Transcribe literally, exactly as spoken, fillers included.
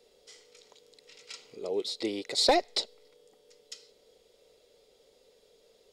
Loads the cassette.